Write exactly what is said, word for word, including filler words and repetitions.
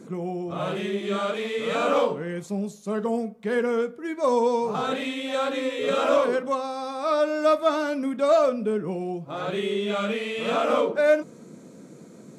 clos. Hari, hari, haro. Et son second qui est le plus beau. Hari, hari, haro. Elle boit le vin, nous donne de l'eau. Hari, hari, haro.